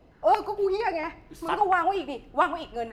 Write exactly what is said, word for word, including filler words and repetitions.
เออก็กูเหี้ยไงมึงก็วางไว้อีกดิวางไว้อีกเงิน